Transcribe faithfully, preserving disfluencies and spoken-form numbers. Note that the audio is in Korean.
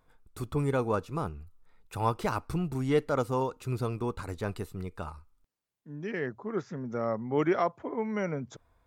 두통이라고 하지만 정확히 아픈 부위에 따라서 증상도 다르지 않겠습니까? 네, 그렇습니다. 머리 아프면은